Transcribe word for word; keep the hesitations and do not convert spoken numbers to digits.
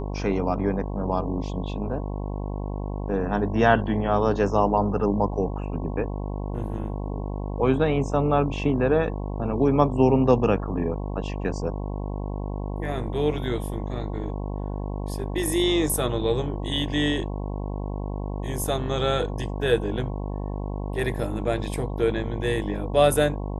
şeyi var, yönetimi var bu işin içinde. Ee, hani diğer dünyada cezalandırılma korkusu gibi. Hı hı. O yüzden insanlar bir şeylere hani uymak zorunda bırakılıyor açıkçası. Yani doğru diyorsun kanka. İşte biz iyi insan olalım, iyiliği insanlara dikte edelim. Geri kalanı bence çok da önemli değil ya. Bazen